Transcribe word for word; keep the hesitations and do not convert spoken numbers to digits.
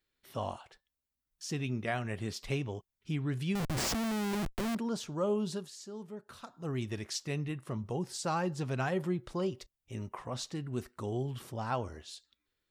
thought. Sitting down at his table, he reviewed the seemingly endless rows of silver cutlery that extended from both sides of an ivory plate encrusted with gold flowers.